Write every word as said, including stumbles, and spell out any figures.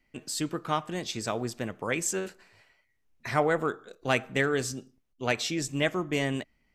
super confident. She's always been abrasive. However, like there is, like she's never been